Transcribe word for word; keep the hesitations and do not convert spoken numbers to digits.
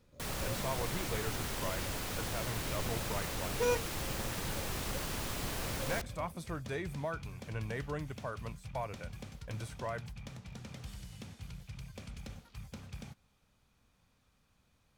and saw what he later described as having several bright lights. Next, Officer Dave Martin in a neighboring department spotted it and described